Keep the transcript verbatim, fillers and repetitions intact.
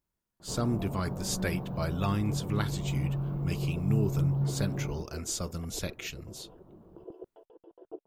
Some divide the state by lines of latitude, making northern, central and southern sections.